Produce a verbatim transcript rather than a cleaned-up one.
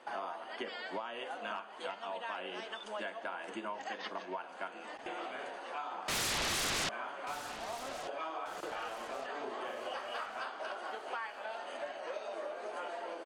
เก็บไว้นะจะเอาไปแจกจ่ายพี่น้องเป็นรางวัลกัน